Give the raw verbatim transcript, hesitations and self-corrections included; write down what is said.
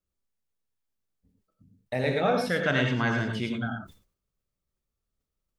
É legal esse sertanejo mais antigo, né?